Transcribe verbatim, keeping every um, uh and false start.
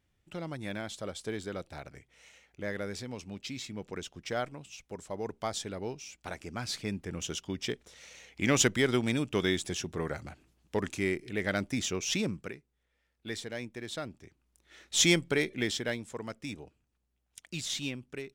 toda la mañana hasta las tres de la tarde. Le agradecemos muchísimo por escucharnos. Por favor, pase la voz para que más gente nos escuche y no se pierda un minuto de este su programa, porque le garantizo, siempre le será interesante, siempre le será informativo y siempre